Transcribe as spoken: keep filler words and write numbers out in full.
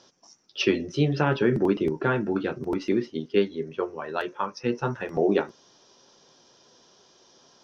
全尖沙咀每條街每日每小時嘅嚴重違例泊車真係無人